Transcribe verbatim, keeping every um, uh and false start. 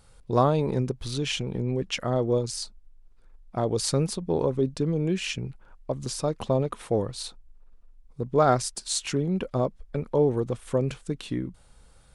Lying in the position in which I was, I was sensible of a diminution of the cyclonic force. The blast streamed up and over the front of the cube.